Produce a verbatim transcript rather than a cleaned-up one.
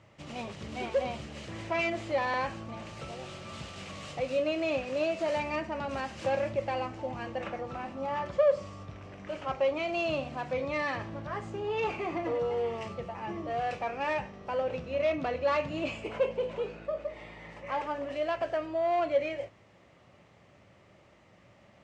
Nih, nih, nih. Fans ya. Nih. Kayak gini nih. Ini celengan sama masker kita langsung antar ke rumahnya. Terus Terus H P-nya nih, H P-nya. Makasih. Tuh, kita antar karena kalau dikirim balik lagi. Alhamdulillah ketemu. Jadi